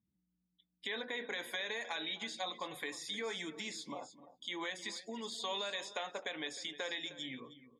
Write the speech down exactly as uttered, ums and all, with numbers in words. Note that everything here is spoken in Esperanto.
Kelkaj prefere aliĝis al konfesio judisma, kiu estis unusola restanta permesita religio.